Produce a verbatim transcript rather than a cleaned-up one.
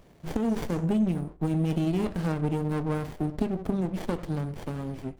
Paul Fabinho wemereire aha burengo bwa fuuti rukumi bishatu na mushanju.